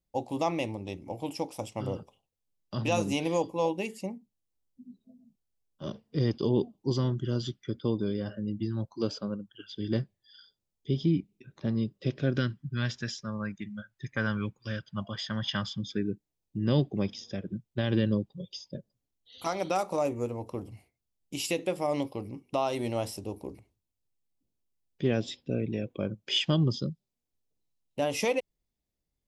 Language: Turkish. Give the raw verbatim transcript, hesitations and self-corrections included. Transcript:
Okuldan memnun değilim. Okul çok saçma bir Ha, okul. Biraz anladım. yeni bir okul olduğu için Ha, evet, o o zaman birazcık kötü oluyor ya. Hani bizim okulda sanırım biraz öyle. Peki hani tekrardan üniversite sınavına girme, tekrardan bir okul hayatına başlama şansın olsaydı ne okumak isterdin? Nerede ne okumak isterdin? kanka daha kolay bir bölüm okurdum. İşletme falan okurdum. Daha iyi bir üniversitede okurdum. Birazcık da öyle yapardım. Pişman mısın? Yani şöyle